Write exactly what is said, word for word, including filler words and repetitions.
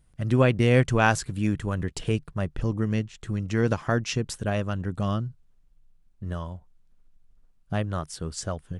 And do I dare to ask of you to undertake my pilgrimage, to endure the hardships that I have undergone? No, I am not so selfish.